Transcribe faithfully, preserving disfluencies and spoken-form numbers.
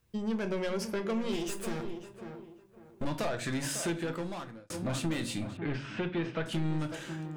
i nie będą miały swojego miejsca. No tak, czyli syp jako magnes na śmieci. Syp jest takim